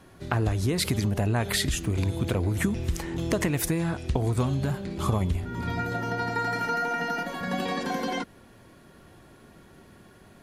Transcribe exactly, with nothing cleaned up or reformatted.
αλλαγές και τις μεταλλάξεις του ελληνικού τραγουδιού τα τελευταία ογδόντα χρόνια.